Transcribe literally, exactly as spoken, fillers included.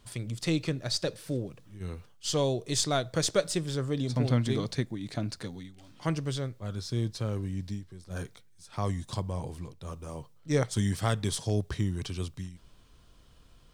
I think you've taken a step forward. Yeah. So it's like perspective is a really important Sometimes you thing. Gotta take what you can to get what you want. one hundred percent. But at the same time, when you deep, it's like, it's how you come out of lockdown now. Yeah. So you've had this whole period to just be